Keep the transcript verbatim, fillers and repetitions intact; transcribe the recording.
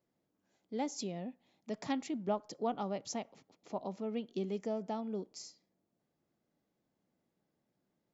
last year the country blocked one of our websites for offering illegal downloads